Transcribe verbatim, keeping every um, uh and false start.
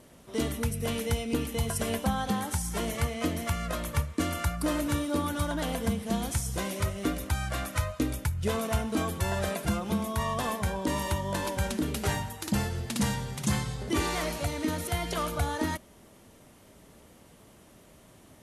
Te fuiste y de mí te separaste, con mi dolor me dejaste, llorando por tu amor. Dime qué me has hecho para